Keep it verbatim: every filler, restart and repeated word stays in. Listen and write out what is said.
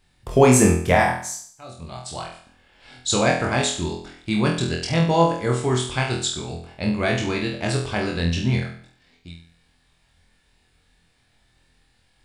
poison gas. Cosmonaut's life. So after high school, he went to the Tambov Air Force Pilot School and graduated as a pilot engineer.